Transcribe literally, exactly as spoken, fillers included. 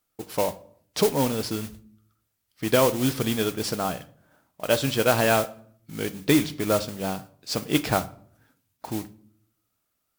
for to måneder siden. Fordi der var du ude for lige netop det scenarie. Og der synes jeg, der har jeg mødt en del spillere, som, jeg, som ikke har kunne